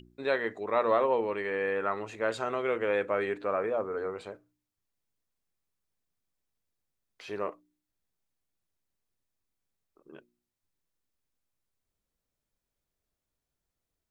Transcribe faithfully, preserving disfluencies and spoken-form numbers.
Tendría que currar o algo, porque la música esa no creo que le dé para vivir toda la vida, pero yo qué sé. Si lo...